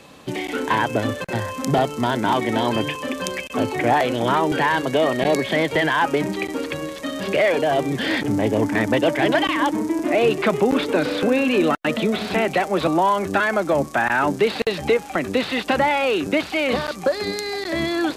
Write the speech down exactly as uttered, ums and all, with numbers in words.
I've uh, uh, bumped my noggin on a, a train a long time ago, and ever since then I've been scared of them. Big old train, big old train, look out! Hey, Kabusta, sweetie, like you said, that was a long time ago, pal. This is different. This is today. This is... Caboose!